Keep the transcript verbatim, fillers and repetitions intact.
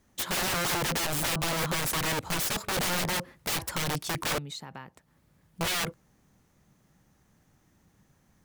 چای در زبان حاضران پاسخ می‌دهد و در تاریکی گم می‌شود. نور